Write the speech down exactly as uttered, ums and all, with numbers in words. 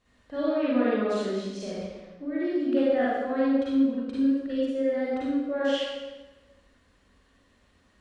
Tell me more emotions, she said. Where did you get that fine tube toothpaste and that toothbrush?